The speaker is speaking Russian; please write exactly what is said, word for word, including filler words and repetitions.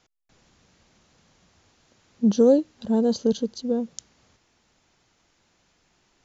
джой рада слышать тебя